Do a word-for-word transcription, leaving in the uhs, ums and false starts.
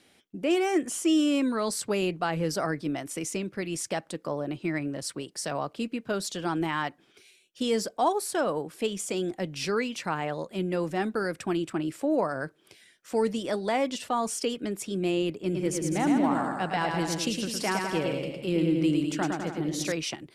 They didn't seem real swayed by his arguments. They seem pretty skeptical in a hearing this week. So I'll keep you posted on that. He is also facing a jury trial in November of twenty twenty-four for the alleged false statements he made in, in his, his memoir about his chief of staff gig in the Trump administration.